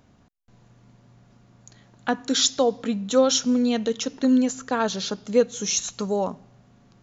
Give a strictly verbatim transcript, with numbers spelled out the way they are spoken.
а ты что придешь мне да че ты мне скажешь ответ существо